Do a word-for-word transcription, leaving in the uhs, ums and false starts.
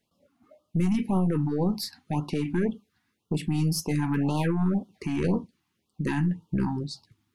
Many powder moths are tapered, which means they have a narrower tail than nose.